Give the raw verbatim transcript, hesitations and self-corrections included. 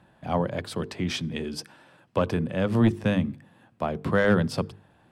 Our exhortation is, but in everything, by prayer and supplication,